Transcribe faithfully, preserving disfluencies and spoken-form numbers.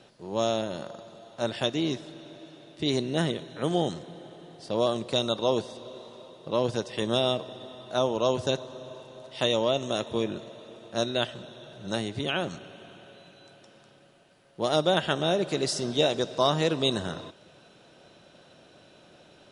والحديث فيه النهي عموم، سواء كان الروث روثة حمار أو روثة حيوان مأكل اللحم، النهي فيه عام. وأباح مالك الاستنجاء بالطاهر منها.